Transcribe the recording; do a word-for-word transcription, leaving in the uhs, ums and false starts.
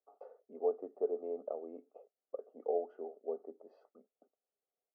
He wanted to remain awake, but he also wanted to sleep.